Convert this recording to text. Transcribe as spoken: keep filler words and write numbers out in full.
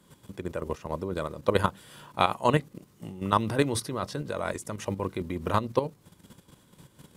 তিনি তার ঘোষণার মাধ্যমে জানা যান। তবে হ্যাঁ, অনেক নামধারী মুসলিম আছেন যারা ইসলাম সম্পর্কে বিভ্রান্ত,